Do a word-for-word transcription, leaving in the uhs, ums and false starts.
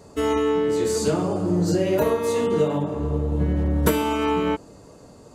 'Cause your songs, they all too long.